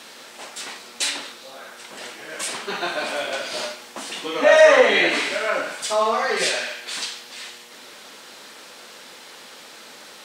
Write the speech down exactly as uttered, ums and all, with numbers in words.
Look at hey! How are you?